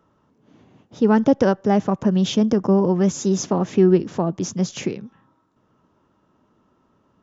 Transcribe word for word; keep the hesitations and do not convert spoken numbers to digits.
he wanted to apply for permission to go overseas for a few week for a business trip